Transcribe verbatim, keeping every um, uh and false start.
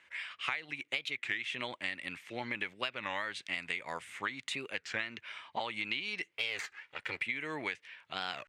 highly educational and informative webinars, and they are free to attend. All you need is a computer with uh,